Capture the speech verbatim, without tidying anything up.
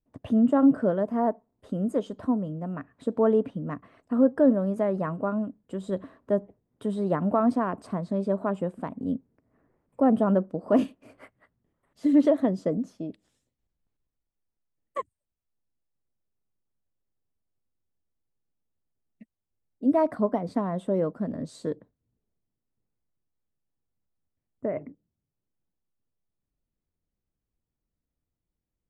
瓶装可乐它的瓶子是透明的嘛，是玻璃瓶嘛，它会更容易在阳光就是的，就是阳光下产生一些化学反应。罐装的不会，是不是很神奇？应该口感上来说有可能是。对，